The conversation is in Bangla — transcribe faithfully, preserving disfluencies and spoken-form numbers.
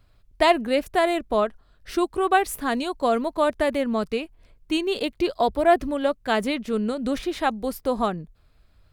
তার গ্রেফতারের পর শুক্রবার স্থানীয় কর্মকর্তাদের মতে, তিনি একটি অপরাধমূলক কাজের জন্য দোষী সাব্যস্ত হন।